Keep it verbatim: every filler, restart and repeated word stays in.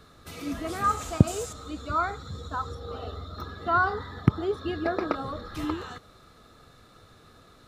In general say with your socks today. So, please give your hello, please.